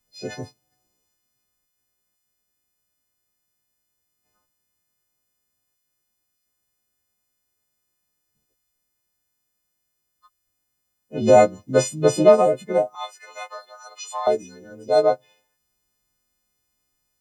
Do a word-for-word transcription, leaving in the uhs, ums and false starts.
اللعبة بس بس اللعبة على فكرة عادي يعني اللعبة